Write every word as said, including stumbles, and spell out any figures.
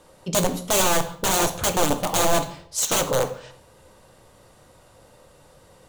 He didn't feel when I was pregnant that I would struggle.